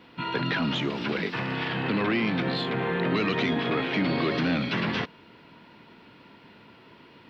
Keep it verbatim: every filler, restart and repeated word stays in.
that comes your way. The Marines, we're looking for a few good men.